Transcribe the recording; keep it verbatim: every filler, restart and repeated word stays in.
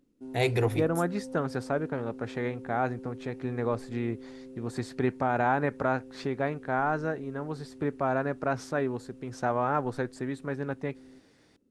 É E era uma distância, sabe, Camila, para chegar em casa, então tinha aquele negócio de, de você se preparar, né, para chegar em casa e não você se preparar, né, para sair. Você pensava, ah, vou sair do serviço, mas ainda tem